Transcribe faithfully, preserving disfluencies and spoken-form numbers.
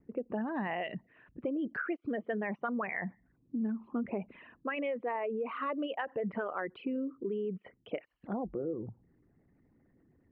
Look at that. But they need Christmas in there somewhere. No? Okay. Mine is, uh, you had me up until our two leads kissed. Oh, boo.